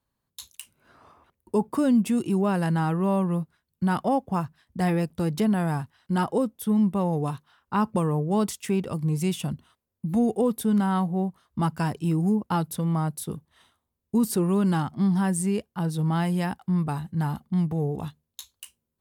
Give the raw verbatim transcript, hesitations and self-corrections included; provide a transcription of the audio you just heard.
Ọkọnjo-Iweala na-arụ ọrụ na ọkwa Director General na otu mba ụwa akpọrọ World Trade Organization, bụ òtù na-ahụ maka iwu atụmatụ, usoro na nhazi azụmahịa mba na mba ụwa.